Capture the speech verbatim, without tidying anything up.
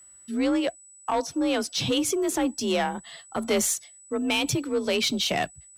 really, ultimately, I was chasing this idea of this romantic relationship